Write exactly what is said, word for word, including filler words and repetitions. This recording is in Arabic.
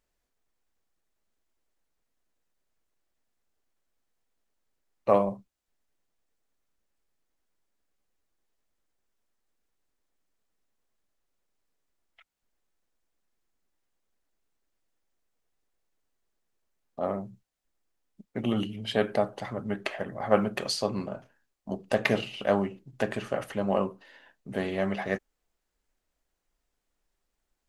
اه. اه. المشاهد بتاعت احمد مكي حلو. احمد مكي اصلا مبتكر قوي، مبتكر في افلامه قوي، بيعمل حاجات.